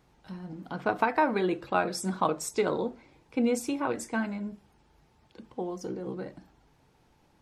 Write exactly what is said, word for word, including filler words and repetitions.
Um, if I go really close and hold still, can you see how it's going in the pores a little bit?